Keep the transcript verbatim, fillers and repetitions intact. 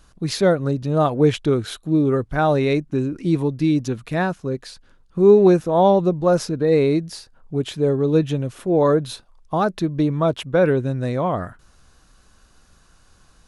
We certainly do not wish to exclude or palliate the evil deeds of Catholics, who, with all the blessed aids which their religion affords, ought to be much better than they are.